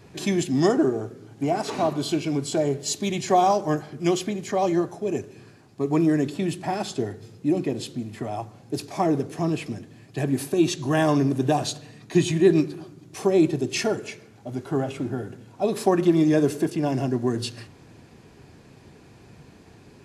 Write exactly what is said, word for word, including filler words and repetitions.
Accused murderer, the Askov decision would say speedy trial or no speedy trial, you're acquitted. But when you're an accused pastor, you don't get a speedy trial. It's part of the punishment to have your face ground into the dust because you didn't pray to the church of the Koresh we heard. I look forward to giving you the other fifty-nine hundred words